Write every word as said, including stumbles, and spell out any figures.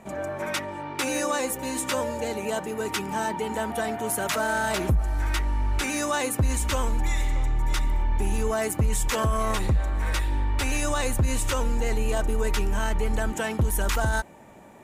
Be wise, be strong, daily I be working hard and I'm trying to survive. Be wise, be strong. Be wise, be strong. Be wise, be strong, daily I be working hard and I'm trying to survive.